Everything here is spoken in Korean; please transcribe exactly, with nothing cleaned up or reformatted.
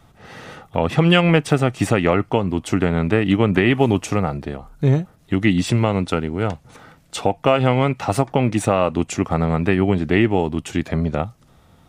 어, 협력 매체사 기사 열 건 노출되는데 이건 네이버 노출은 안 돼요. 예? 이게 이십만 원짜리고요. 저가형은 다섯 건 기사 노출 가능한데 요건 이제 네이버 노출이 됩니다.